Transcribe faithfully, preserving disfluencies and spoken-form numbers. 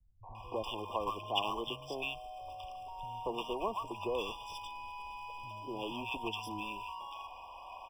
definitely part of the challenge with this thing. Because if it wants to go, you know, you should just be